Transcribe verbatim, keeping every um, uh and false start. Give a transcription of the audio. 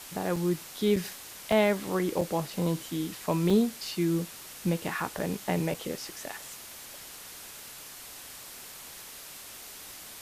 that I would give every opportunity for me to make it happen and make it a success.